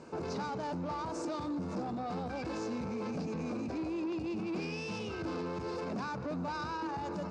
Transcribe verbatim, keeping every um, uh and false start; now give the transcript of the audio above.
a child that blossomed from a seed, and I provide